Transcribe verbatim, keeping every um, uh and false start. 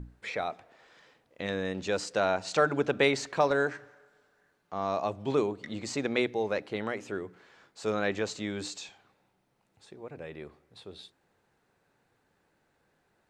shop. And then just uh, started with a base color uh, of blue. You can see the maple that came right through. So then I just used, let's see, what did I do? This was